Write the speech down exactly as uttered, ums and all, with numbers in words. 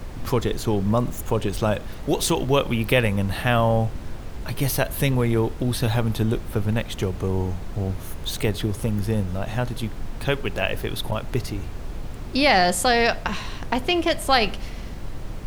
projects or month projects, like what sort of work were you getting, and how, I guess that thing where you're also having to look for the next job or, or schedule things in, like how did you cope with that if it was quite bitty? Yeah, so I think it's like